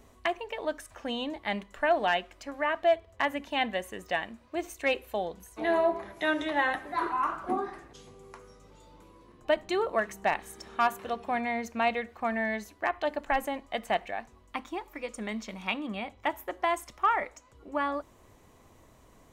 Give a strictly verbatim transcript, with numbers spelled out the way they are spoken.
I think it looks clean and pro-like to wrap it as a canvas is done, with straight folds. No, don't do that. Is that awful? But do what works best. Hospital corners, mitered corners, wrapped like a present, et cetera. I can't forget to mention hanging it. That's the best part. Well,